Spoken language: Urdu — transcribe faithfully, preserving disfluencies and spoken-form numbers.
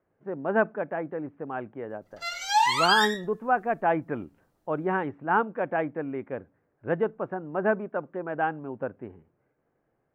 سے مذہب کا ٹائٹل استعمال کیا جاتا ہے، وہاں ہندوتوا کا ٹائٹل اور یہاں اسلام کا ٹائٹل لے کر رجت پسند مذہبی طبقے میدان میں اترتے ہیں۔